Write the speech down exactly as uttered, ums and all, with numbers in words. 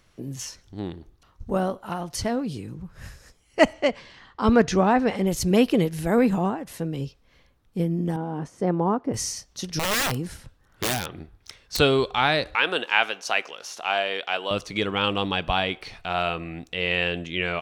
Hmm. Well, I'll tell you, I'm a driver, and it's making it very hard for me in uh, San Marcos to drive. Yeah. So I, I'm an avid cyclist. I, I love to get around on my bike. Um, and, you know,